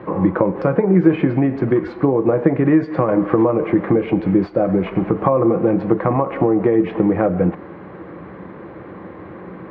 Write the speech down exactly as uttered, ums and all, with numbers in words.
be confident. I think these issues need to be explored, and I think it is time for a monetary commission to be established and for Parliament then to become much more engaged than we have been.